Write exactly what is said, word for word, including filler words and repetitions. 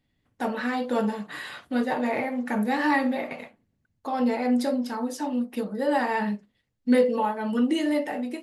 Tầm hai tuần à. Mà dạo này em cảm giác hai mẹ con nhà em trông cháu xong kiểu rất là mệt mỏi và muốn điên lên, tại vì cái